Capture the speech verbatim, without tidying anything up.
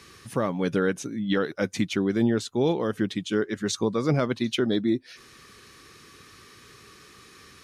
from, whether it's you're a teacher within your school, or if your teacher, if your school doesn't have a teacher, maybe